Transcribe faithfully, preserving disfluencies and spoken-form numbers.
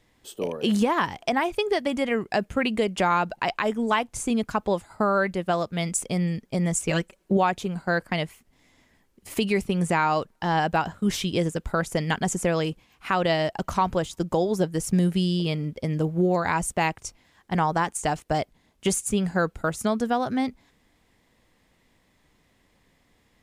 story. Yeah, and I think that they did a, a pretty good job. I, I liked seeing a couple of her developments in in this, like watching her kind of figure things out uh, about who she is as a person, not necessarily how to accomplish the goals of this movie and, and the war aspect and all that stuff, but just seeing her personal development.